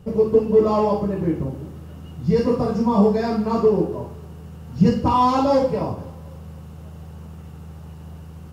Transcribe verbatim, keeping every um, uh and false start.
को तुम बुलाओ अपने बेटों को। ये तो तर्जुमा हो गया ना दो का। ये तालो क्या है?